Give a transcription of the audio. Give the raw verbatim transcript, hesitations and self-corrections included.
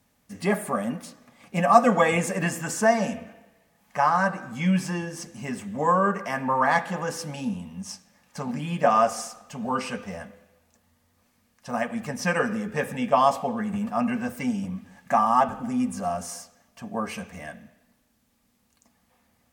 different. In other ways, it is the same. God uses his word and miraculous means to lead us to worship him. Tonight we consider the Epiphany Gospel reading under the theme, God leads us to worship him.